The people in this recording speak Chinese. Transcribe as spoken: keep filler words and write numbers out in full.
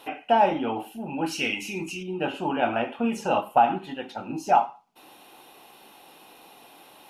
带有父母显性基因的数量来推测繁殖的成效。